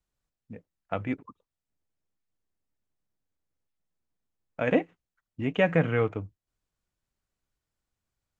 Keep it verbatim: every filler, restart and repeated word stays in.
अभी। अरे, ये क्या कर रहे हो तुम?